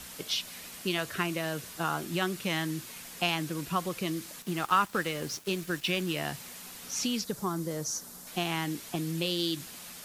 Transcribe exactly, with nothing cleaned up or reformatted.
which, you know, kind of uh, Youngkin and the Republican, you know, operatives in Virginia seized upon this and and made